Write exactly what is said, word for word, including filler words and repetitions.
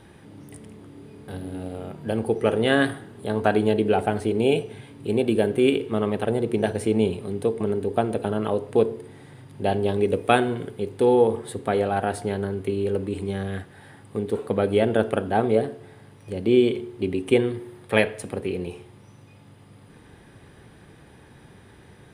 Dan kuplernya yang tadinya di belakang sini, ini diganti manometernya dipindah ke sini untuk menentukan tekanan output. Dan yang di depan itu supaya larasnya nanti lebihnya untuk kebagian red peredam ya, jadi dibikin flat seperti ini.